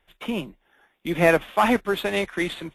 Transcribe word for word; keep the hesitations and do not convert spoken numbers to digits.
You've had a five percent increase in